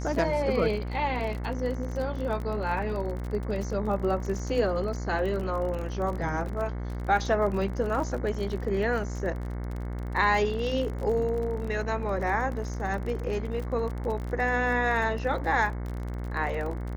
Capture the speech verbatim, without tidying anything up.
Legal, Sei, é, às vezes eu jogo lá, eu fui conhecer o Roblox esse ano, sabe? Eu não jogava, eu achava muito, nossa, coisinha de criança. Aí o meu namorado, sabe, ele me colocou pra jogar. Aí eu